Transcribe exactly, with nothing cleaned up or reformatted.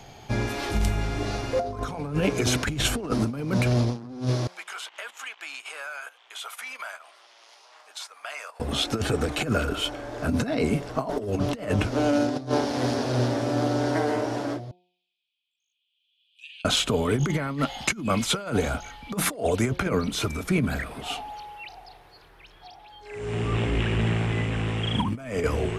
The colony is peaceful at the moment because every bee here is a female. It's the males that are the killers, and they are all dead. A story began two months earlier, before the appearance of the females. Male